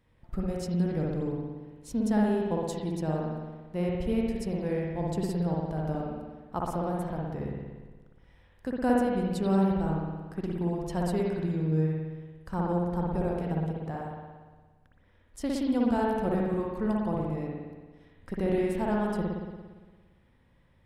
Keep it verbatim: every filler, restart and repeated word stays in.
품에 짓눌려도 심장이 멈추기 전 내 피해 투쟁을 멈출 수는 없다던 앞서간 사람들. 끝까지 민주화 해방 그리고 자주의 그리움을 감옥 담벼락에 남긴다. 칠십 년간 결핵으로 쿨렁거리는 그대를 사랑한 죄